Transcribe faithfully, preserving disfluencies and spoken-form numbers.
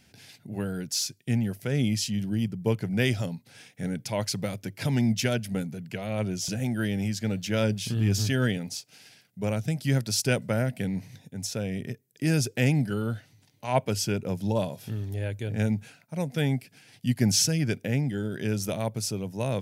where it's in your face, you read the book of Nahum, and it talks about the coming judgment, that God is angry and he's going to judge mm-hmm. the Assyrians. But I think you have to step back and, and say, is anger opposite of love? Mm, yeah, good. And I don't think you can say that anger is the opposite of love.